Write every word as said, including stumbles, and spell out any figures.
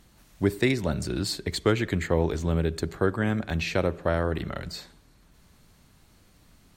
With these lenses, exposure control is limited to program and shutter priority modes.